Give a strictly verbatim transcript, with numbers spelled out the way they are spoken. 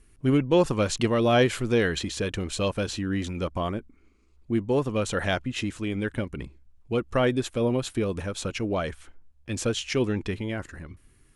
We would both of us give our lives for theirs, he said to himself as he reasoned upon it. We both of us are happy chiefly in their company. What pride this fellow must feel to have such a wife, and such children taking after him.